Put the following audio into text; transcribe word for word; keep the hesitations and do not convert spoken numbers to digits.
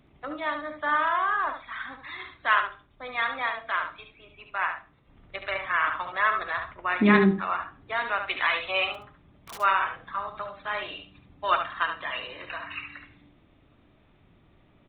น้ำยางนะจ๊ะสามสามพยายามยางสามสิบสี่สิบบาทไปไปหาของน้ำมันนะเพราะว่าย่านเขาว่าย่านว่าเป็นไอแห้งเพราะว่าเขาต้องใส่ปอดหันใจด้วยกัน